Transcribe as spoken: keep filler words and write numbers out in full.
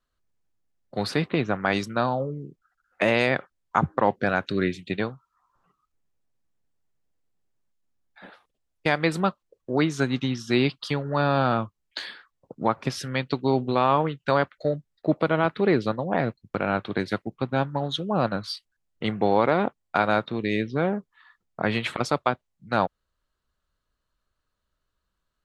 Com certeza, mas não é a própria natureza, entendeu? É a mesma coisa de dizer que uma, o aquecimento global, então, é com- culpa da natureza. Não é culpa da natureza, é culpa das mãos humanas. Embora a natureza, a gente faça parte. Não,